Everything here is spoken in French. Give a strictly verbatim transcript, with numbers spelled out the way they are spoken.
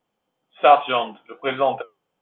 Sargent le présente